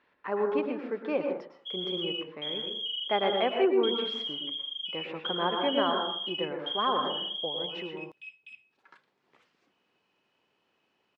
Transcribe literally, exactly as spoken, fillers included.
I will give you for gift, continued the fairy, that at every word you speak, there shall come out of your mouth either a flower or a jewel.